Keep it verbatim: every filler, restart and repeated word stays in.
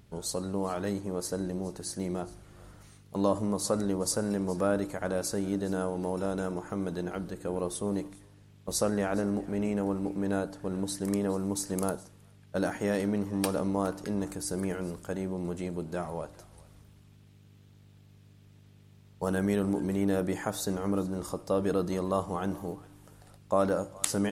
وصلوا عليه وسلموا تسليما اللهم صل وسلم وبارك على سيدنا ومولانا محمد عبدك ورسولك وصل على المؤمنين والمؤمنات والمسلمين والمسلمات الأحياء منهم والأموات إنك سميع قريب مجيب الدعوات. وأن أمير المؤمنين أبي حفص عمر بن الخطاب رضي الله عنه قال: سمعت